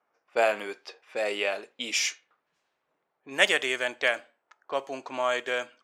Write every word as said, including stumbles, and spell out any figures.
felnőtt fejjel is. Negyedévente kapunk majd